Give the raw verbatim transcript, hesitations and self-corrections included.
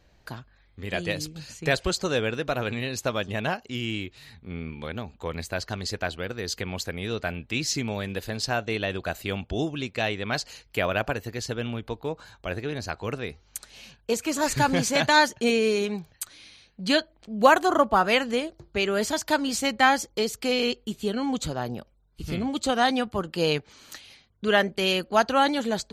Mira, y, te, has, sí. te has puesto de verde para venir esta mañana y, bueno, con estas camisetas verdes que hemos tenido tantísimo en defensa de la educación pública y demás, que ahora parece que se ven muy poco, parece que vienes acorde. Es que esas camisetas... eh, yo guardo ropa verde, pero esas camisetas es que hicieron mucho daño. Hicieron hmm. mucho daño porque... Durante cuatro años las